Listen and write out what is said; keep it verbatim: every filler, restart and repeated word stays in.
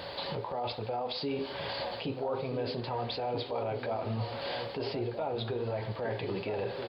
across the valve seat. Keep working this until I'm satisfied I've gotten the seat about as good as I can practically get it.